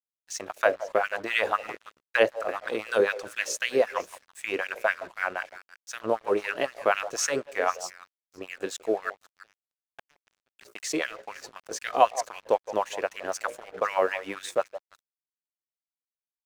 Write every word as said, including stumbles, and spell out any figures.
sina fem stjärnor. Det är det han berättar. Han är nöjd att de flesta ger han fyra eller fem stjärnor. Sen långt ger en stjärna att det sänker hans medelscore. Fixera på liksom att det ska, allt ska vara top notch hela tiden. Han ska få bra reviews för att